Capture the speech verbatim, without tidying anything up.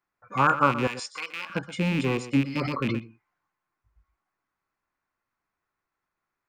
part of the Statement of Changes in Equity.